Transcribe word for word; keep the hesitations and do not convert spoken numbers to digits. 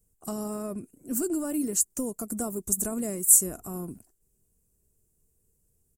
Вы говорили, что когда вы поздравляете